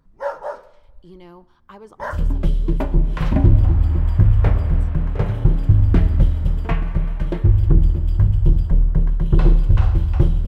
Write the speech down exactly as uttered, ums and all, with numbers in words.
You know, I was also somebody who